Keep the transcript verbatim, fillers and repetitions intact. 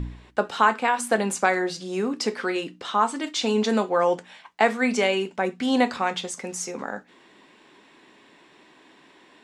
the podcast that inspires you to create positive change in the world every day by being a conscious consumer.